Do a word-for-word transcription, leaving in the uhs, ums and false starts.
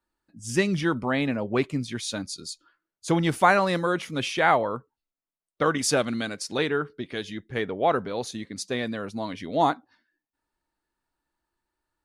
zings your brain and awakens your senses. So when you finally emerge from the shower thirty-seven minutes later, because you pay the water bill so you can stay in there as long as you want,